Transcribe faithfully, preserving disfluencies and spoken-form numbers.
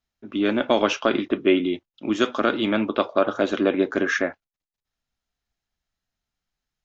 Бияне агачка илтеп бәйли, үзе коры имән ботаклары хәзерләргә керешә.